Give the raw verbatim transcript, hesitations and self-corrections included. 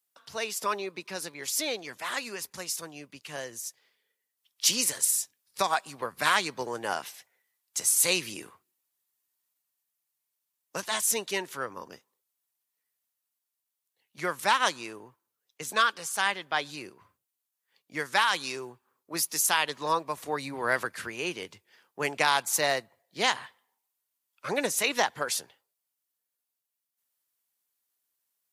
placed on you because of your sin. Your value is placed on you because Jesus thought you were valuable enough to save you. Let that sink in for a moment. Your value is not decided by you. Your value was decided long before you were ever created, when God said, yeah, I'm going to save that person.